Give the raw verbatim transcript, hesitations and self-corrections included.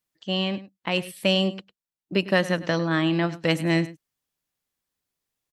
I think because of the line of business